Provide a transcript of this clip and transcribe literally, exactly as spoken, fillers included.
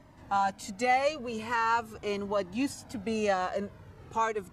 Uh, today we have in what used to be uh, an part of